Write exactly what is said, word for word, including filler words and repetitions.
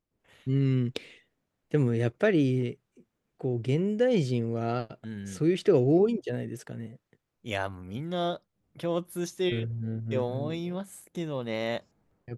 うん。でもやっぱり、こう、現代人は、うん。そういう人が多いんじゃないですかね。いや、もうみんな共通してうん、るってうん、うん、うん。思いますけどね。